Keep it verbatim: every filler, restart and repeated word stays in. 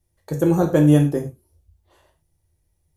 que estemos al pendiente.